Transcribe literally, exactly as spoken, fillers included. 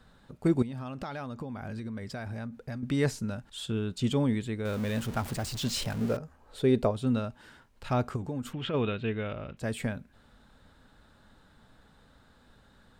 硅谷银行大量的购买了这个美债和 M B S 呢，是集中于这个美联储大幅加息之前的，所以导致呢，它可供出售的这个债券